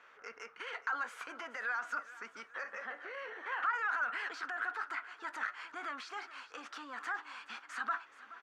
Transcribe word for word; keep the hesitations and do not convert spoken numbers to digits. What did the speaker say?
Allah senden de razı olsun. Hadi bakalım ışıkları kapat da yatak. Ne demişler? Erken yatan sabah